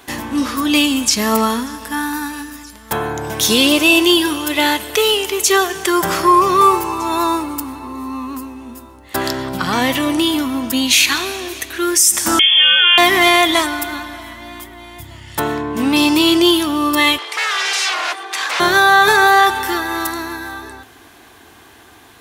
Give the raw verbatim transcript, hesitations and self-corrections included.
ভুলে যাওয়া গান কেড়ে নিও রাতের যত ঘুম, আরো নিও বিষাদগ্রস্ত বেলা, মেনে নিও এক